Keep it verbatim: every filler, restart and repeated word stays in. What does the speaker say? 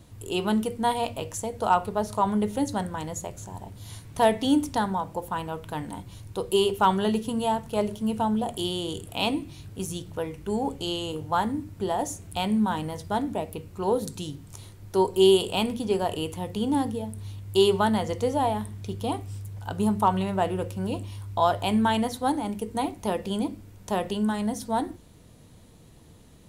ए one कितना है, x है, तो आपके पास common difference one minus x आ रहा है। थर्टीन्थ टर्म आपको फाइंड आउट करना है, तो ए फार्मूला लिखेंगे आप, क्या लिखेंगे formula, A N is equal to A one plus N minus one bracket close D. तो ए एन की जगह ए थर्टीन आ गया, ए वन एज इट इज़ आया, ठीक है। अभी हम फार्मूले में वैल्यू रखेंगे और एन माइनस वन, एन कितना है, थर्टीन है, थर्टीन माइनस वन